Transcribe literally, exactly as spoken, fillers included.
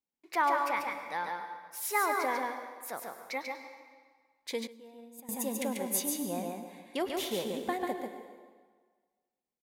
招展的笑着走着。春天像健壮的青年，有铁一般的